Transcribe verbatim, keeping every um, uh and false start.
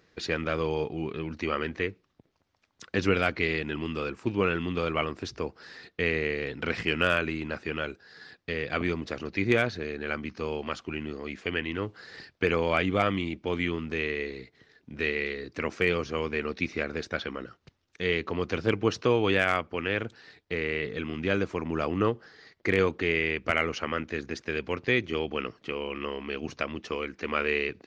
se han dado últimamente. Es verdad que en el mundo del fútbol, en el mundo del baloncesto eh, regional y nacional, eh, ha habido muchas noticias eh, en el ámbito masculino y femenino, pero ahí va mi podium de, de trofeos o de noticias de esta semana. Eh, como tercer puesto voy a poner eh, el Mundial de Fórmula uno. Creo que para los amantes de este deporte, yo bueno, yo no me gusta mucho el tema de,